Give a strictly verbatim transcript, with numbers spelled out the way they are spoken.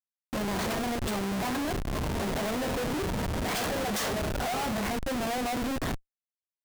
يعني عشان انا يعني فاهمة الكلام ده كله، بحس ان اه بحس ان هو برضه